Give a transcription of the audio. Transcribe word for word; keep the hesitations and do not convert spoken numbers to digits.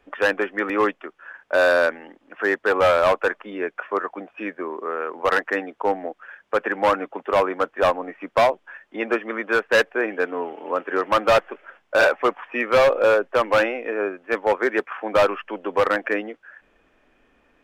que já em dois mil e oito uh, foi pela autarquia que foi reconhecido uh, o Barranquenho como Património Cultural e Material Municipal, e em dois mil e dezassete, ainda no anterior mandato, uh, foi possível uh, também uh, desenvolver e aprofundar o estudo do Barranquenho,